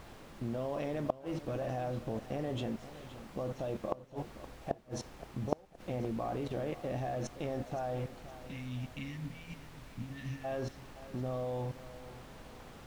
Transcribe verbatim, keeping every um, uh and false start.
no antibodies, but it has both antigens. Blood type O has both antibodies, right? It has anti-A and B, and it has no